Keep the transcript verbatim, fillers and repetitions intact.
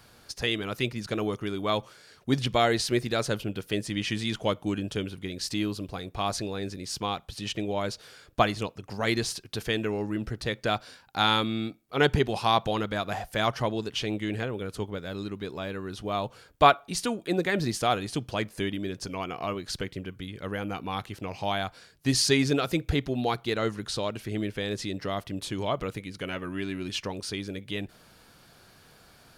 team, and I think he's going to work really well with Jabari Smith. He does have some defensive issues. He is quite good in terms of getting steals and playing passing lanes, and he's smart positioning-wise, but he's not the greatest defender or rim protector. Um, I know people harp on about the foul trouble that Şengün had. We're going to talk about that a little bit later as well. But he's still, in the games that he started, he still played thirty minutes a night. And I would expect him to be around that mark, if not higher, this season. I think people might get overexcited for him in fantasy and draft him too high, but I think he's going to have a really, really strong season again.